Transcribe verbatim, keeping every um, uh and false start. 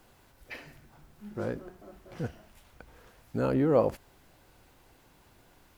right? Now you're all